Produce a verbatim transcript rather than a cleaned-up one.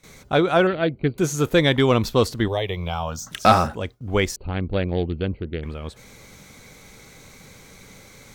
I, I don't. I, this is the thing I do when I'm supposed to be writing now. Is uh, like waste time playing old adventure games. I was.